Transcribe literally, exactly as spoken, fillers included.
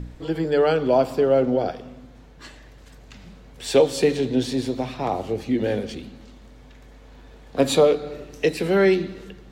living their own life their own way. Self-centeredness is at the heart of humanity. And so it's a very